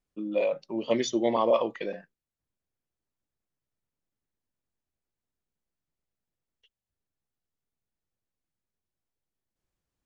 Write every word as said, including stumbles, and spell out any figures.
ال- وخميس وجمعه بقى وكده يعني.